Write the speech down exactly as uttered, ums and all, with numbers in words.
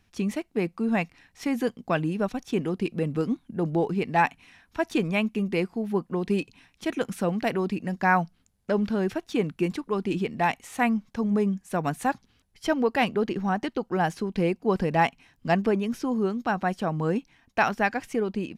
chính sách về quy hoạch, xây dựng, quản lý và phát triển đô thị bền vững, đồng bộ hiện đại, phát triển nhanh kinh tế khu vực đô thị, chất lượng sống tại đô thị nâng cao, đồng thời phát triển kiến trúc đô thị hiện đại, xanh, thông minh, giàu bản sắc. Trong bối cảnh đô thị hóa tiếp tục là xu thế của thời đại, gắn với những xu hướng và vai trò mới, tạo ra các siêu đô thị